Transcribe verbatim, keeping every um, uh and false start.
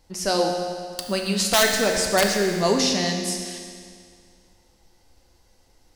So when you start to express your emotions,